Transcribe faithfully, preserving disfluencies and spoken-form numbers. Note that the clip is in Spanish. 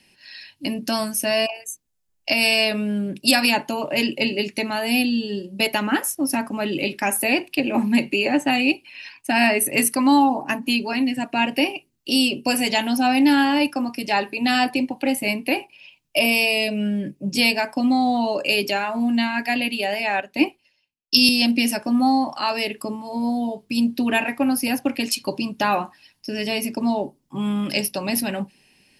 Entonces, em, y había todo el, el- el tema del Betamax, o sea, como el, el cassette que lo metías ahí, o sea, es, es como antigua en esa parte, y pues ella no sabe nada y como que ya al final, tiempo presente, em, llega como ella a una galería de arte y empieza como a ver como pinturas reconocidas porque el chico pintaba. Entonces ella dice como, "Mm, esto me suena